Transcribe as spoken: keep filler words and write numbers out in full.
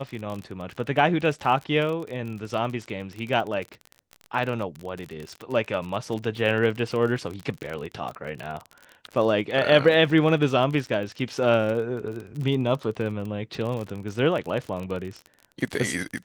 if you know him too much, but the guy who does Takio in the Zombies games, he got like, I don't know what it is, but like a muscle degenerative disorder, so he can barely talk right now. But like uh, every every one of the Zombies guys keeps uh meeting up with him and like chilling with him because they're like lifelong buddies. You think he's,